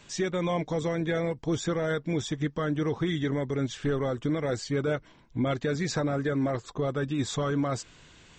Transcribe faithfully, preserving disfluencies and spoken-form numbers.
Rossiyada nom qozongan Pussy Riot musiqiy guruhi yigirma birinchi fevral kuni Rossiyada markaziy sanalgan Moskvadagi Isoy